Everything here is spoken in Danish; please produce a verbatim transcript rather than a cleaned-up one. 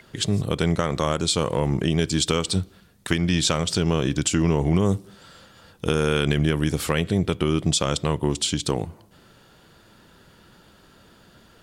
Og dengang drejer det sig om en af de største kvindelige sangstemmer i det tyvende århundrede, øh, nemlig Aretha Franklin, der døde den sekstende august sidste år.